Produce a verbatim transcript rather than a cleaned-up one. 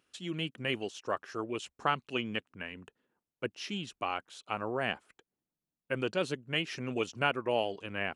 This unique naval structure was promptly nicknamed a cheese box on a raft, and the designation was not at all inapt.